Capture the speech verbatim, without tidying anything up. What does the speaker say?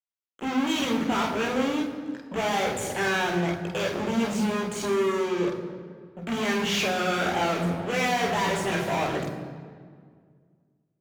meeting properly, but um, it leads you to be unsure of where that is going to fall into